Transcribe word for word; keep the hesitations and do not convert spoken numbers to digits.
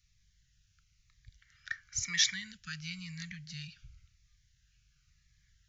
смешные нападения на людей